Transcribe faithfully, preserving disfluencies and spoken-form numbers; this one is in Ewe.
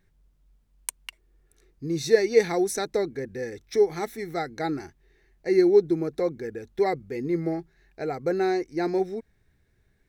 Niger ye Awusatɔ geɖe tso hafi va Ghana eye wo dometɔ geɖe toa Benin mɔ elabena yameŋu